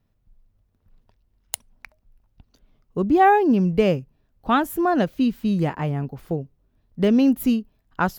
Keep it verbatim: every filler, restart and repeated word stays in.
Obiara nyim dɛ kwansema na Fifi ya ayankofo. Dɛm nti,